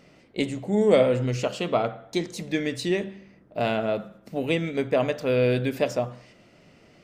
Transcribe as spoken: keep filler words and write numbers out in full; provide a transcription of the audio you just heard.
Et du coup, heu, je me cherchais, bah, quel type de métier, heu, pourrait me permettre, heu, de faire ça.